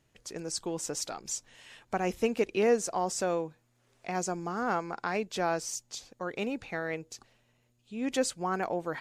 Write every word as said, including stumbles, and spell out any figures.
in the school systems. But I think it is also, as a mom, I just, or any parent, you just want to over,